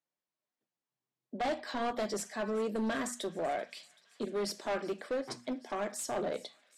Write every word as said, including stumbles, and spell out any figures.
They called their discovery the masterwork. It was partly liquid and part solid.